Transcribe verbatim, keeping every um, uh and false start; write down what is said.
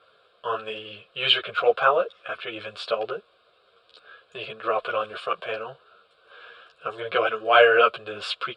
on the user control palette after you've installed it. You can drop it on your front panel. I'm going to go ahead and wire it up into this pre